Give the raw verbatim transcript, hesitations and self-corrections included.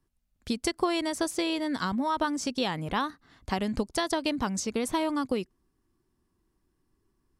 비트코인에서 쓰이는 암호화 방식이 아니라 다른 독자적인 방식을 사용하고 있고